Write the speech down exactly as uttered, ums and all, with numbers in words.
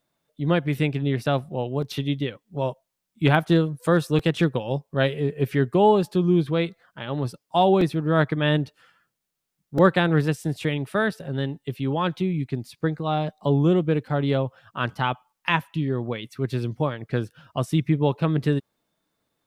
you might be thinking to yourself, well, what should you do? Well, you have to first look at your goal, right? If your goal is to lose weight, I almost always would recommend work on resistance training first. And then if you want to, you can sprinkle a little bit of cardio on top after your weights, which is important because I'll see people come into the